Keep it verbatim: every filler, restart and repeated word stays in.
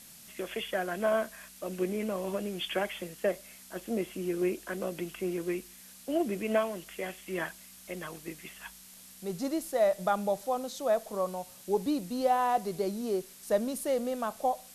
the official and now bambuni no honey instructions say as me see your way and not been your way who be now on tiasia and now baby sir me jidi say bambofo no so ekro no wo bibia de de yie se mi say me makọ